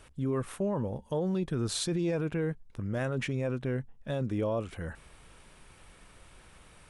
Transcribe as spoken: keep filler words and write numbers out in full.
You are formal only to the city editor, the managing editor, and the auditor.